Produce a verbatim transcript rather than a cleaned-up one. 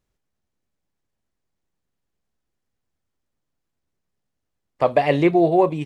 طب بقلبه وهو